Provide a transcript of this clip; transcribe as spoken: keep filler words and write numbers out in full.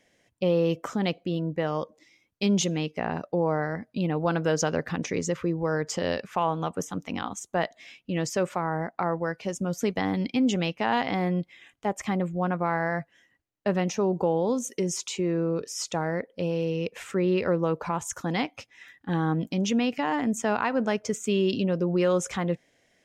a clinic being built in Jamaica or, you know, one of those other countries if we were to fall in love with something else. But, you know, so far our work has mostly been in Jamaica, and that's kind of one of our eventual goals is to start a free or low cost clinic um, in Jamaica. And so I would like to see, you know, the wheels kind of